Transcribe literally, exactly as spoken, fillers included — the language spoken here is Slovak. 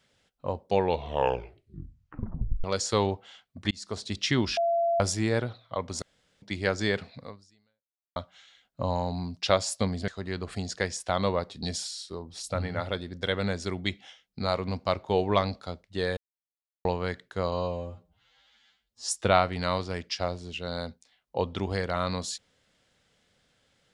poloh lesov v blízkosti či už jazier alebo tých jazier v zime. Um, často my sme chodili do Fínska aj stanovať. Dnes stany nahradili drevené zruby v Národnom parku Oulanka, kde človek uh, strávi naozaj čas, že od druhej ráno si